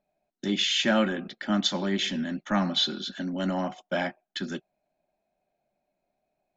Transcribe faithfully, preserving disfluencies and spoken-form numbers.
They shouted consolation and promises and went off back to the